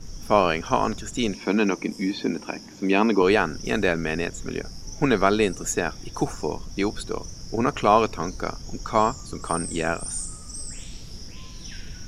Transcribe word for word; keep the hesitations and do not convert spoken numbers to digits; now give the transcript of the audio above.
erfaring har Ann-Kristin funnet noen usunne trekk som gjerne går igjen i en del menighetsmiljø. Hun er veldig interessert i hvorfor de oppstår, og hun har klare tanker om hva som kan gjøres.